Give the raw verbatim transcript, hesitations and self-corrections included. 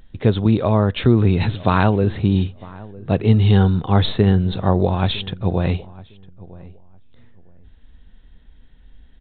because we are truly as vile as He, but in Him our sins are washed away.